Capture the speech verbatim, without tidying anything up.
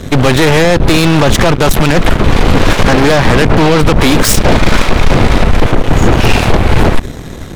बजे है तीन बजकर दस minute and we are headed towards the peaks.